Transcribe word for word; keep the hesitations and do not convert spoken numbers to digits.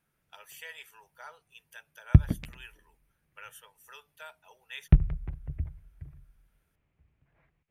El xèrif local intentarà destruir-lo, però s'enfronta a un ésser